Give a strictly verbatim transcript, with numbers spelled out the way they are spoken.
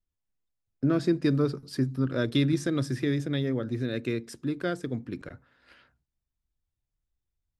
No, sí entiendo eso. Sí, aquí dicen, no sé si dicen allá igual, dicen el que explica se complica.